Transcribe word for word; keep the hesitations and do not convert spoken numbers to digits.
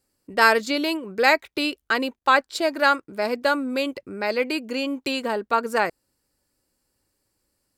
Darjeeling black tea आनी पांचशें ग्राम वहदम mint melody green tea घालपाक जाय.